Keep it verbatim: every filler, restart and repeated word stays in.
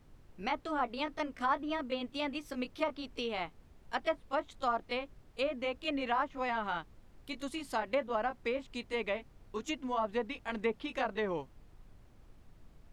ਮੈਂ ਤੁਹਾਡੀਆਂ ਤਨਖਾਹ ਦੀਆਂ ਬੇਨਤੀਆਂ ਦੀ ਸਮੀਖਿਆ ਕੀਤੀ ਹੈ ਅਤੇ ਸਪਸ਼ਟ ਤੌਰ 'ਤੇ ਇਹ ਦੇਖ ਕੇ ਨਿਰਾਸ਼ ਹੋਇਆ ਹਾਂ ਕਿ ਤੁਸੀਂ ਸਾਡੇ ਦੁਆਰਾ ਪੇਸ਼ ਕੀਤੇ ਗਏ ਉਚਿਤ ਮੁਆਵਜ਼ੇ ਦੀ ਅਣਦੇਖੀ ਕਰਦੇ ਹੋ।